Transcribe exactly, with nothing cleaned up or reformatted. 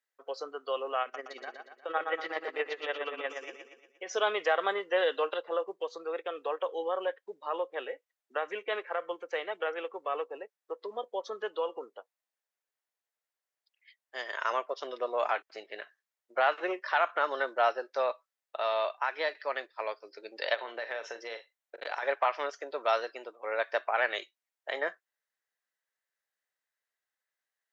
পছন্দের দল হলো আর্জেন্টিনা, কারণ আর্জেন্টিনাতে বেস্ট প্লেয়ার হলো মেসি। এছাড়া আমি জার্মানির দলটার খেলা খুব পছন্দ করি, কারণ দলটা ওভারঅল খুব ভালো খেলে। ব্রাজিলকে আমি খারাপ বলতে চাই না, ব্রাজিলও খুব ভালো খেলে। তো তোমার পছন্দের দল কোনটা? হ্যাঁ, আমার পছন্দের দল আর্জেন্টিনা। ব্রাজিল খারাপ না, মানে ব্রাজিল তো আগে আগে অনেক ভালো খেলতো, কিন্তু এখন দেখা যাচ্ছে যে আগের পারফরমেন্স কিন্তু ব্রাজিল কিন্তু ধরে রাখতে পারে নাই, তাই না?